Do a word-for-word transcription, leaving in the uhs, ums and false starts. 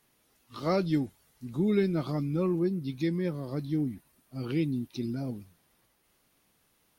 Radio, goulenn a ra Nolwenn degemer ar radioioù, a rin n'int ket laouen.